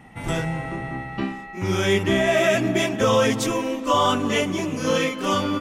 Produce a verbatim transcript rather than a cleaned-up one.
Người đến biến đổi chúng con nên những người công